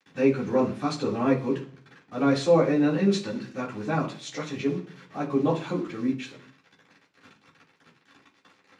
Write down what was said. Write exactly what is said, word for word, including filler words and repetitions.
They could run faster than I could, and I saw in an instant that without stratagem I could not hope to reach them.